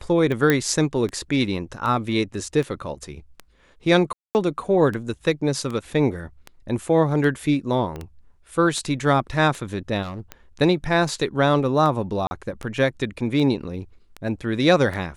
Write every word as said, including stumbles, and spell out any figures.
employed a very simple expedient to obviate this difficulty. He uncoiled a cord of the thickness of a finger and four hundred feet long. First he dropped half of it down, then he passed it round a lava block that projected conveniently, and threw the other half.